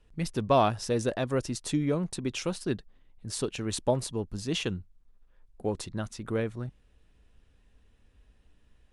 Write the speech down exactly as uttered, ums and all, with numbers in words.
Mister Barr says that Everett is too young to be trusted in such a responsible position, quoted Natty gravely.